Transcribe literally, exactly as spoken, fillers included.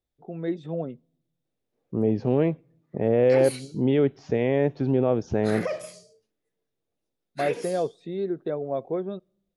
com um mês ruim. Mês ruim? É mil e oitocentos, mil e novecentos. Mas tem auxílio, tem alguma coisa?